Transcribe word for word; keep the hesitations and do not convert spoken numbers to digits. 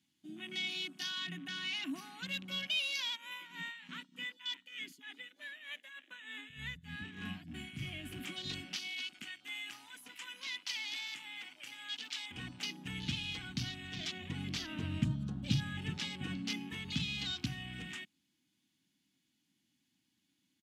नहीं ताड़दा है होर कुड़िया अकला के शर्म दा पर्दा देस फुल ते कदे उस फुल ते यार मेरा तितलियां वर्गा यार मेरा तितलियां वर्गा